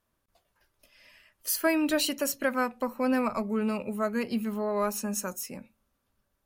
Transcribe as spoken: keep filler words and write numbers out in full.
"W swoim czasie ta sprawa pochłonęła ogólną uwagę i wywołała sensację."